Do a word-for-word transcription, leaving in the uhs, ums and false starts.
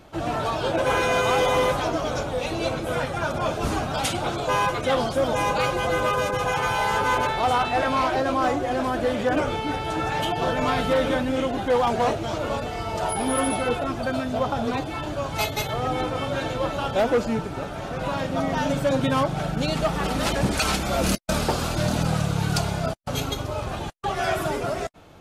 C'est bon, c'est bon. Voilà, élément, élément, élément G I G N. Élément G I G N, nous regroupé encore. Nous regroupé tant que nous avons wax ak ñoom. Ko suivre. Ñu ngi seen ginnaaw. Ñu ngi dox ak